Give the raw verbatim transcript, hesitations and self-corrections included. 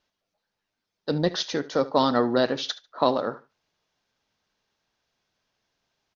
The mixture took on a reddish color.